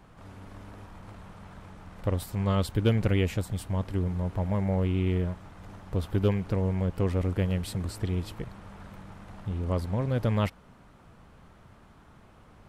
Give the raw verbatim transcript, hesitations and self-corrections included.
Просто на спидометр я сейчас не смотрю, но, по-моему, и по спидометру мы тоже разгоняемся быстрее теперь. И, возможно, это наш...